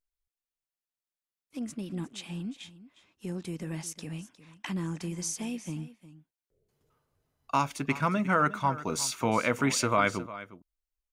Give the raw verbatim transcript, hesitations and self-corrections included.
Things need not change. You'll do the rescuing, and I'll do the saving. After becoming her accomplice for every survivor,